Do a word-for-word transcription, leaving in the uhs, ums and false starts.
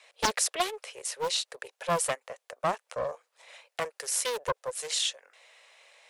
He explained his wish to be present at the battle and to see the position.